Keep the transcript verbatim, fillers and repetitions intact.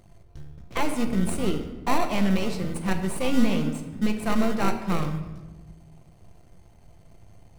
As you can see, all animations have the same names, Mixamo dot com.